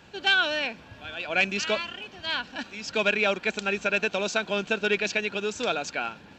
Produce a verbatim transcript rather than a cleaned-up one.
Tuta gaude. Bai, bai, orain disko... Disko berria aurkezten ari zarete Tolosan kontzerturik eskainiko duzu, Alaska?